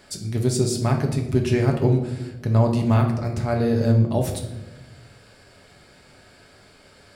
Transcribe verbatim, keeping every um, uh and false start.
ein gewisses Marketingbudget hat, um genau die Marktanteile ähm, aufzunehmen.